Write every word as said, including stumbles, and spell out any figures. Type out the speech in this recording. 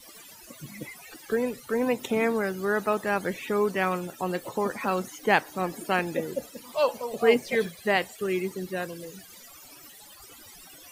Bring, bring the cameras. We're about to have a showdown on the courthouse steps on Sunday. oh, oh, Place oh. your bets, ladies and gentlemen.